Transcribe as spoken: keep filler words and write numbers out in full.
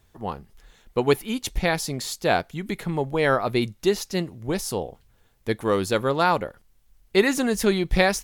one. But with each passing step, you become aware of a distant whistle that grows ever louder. It isn't until you pass